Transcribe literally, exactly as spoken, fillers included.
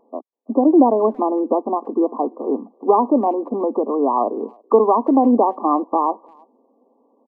Getting better with money doesn't have to be a pipe dream. Rocket Money can make it a reality. Go to rocket money dot com slash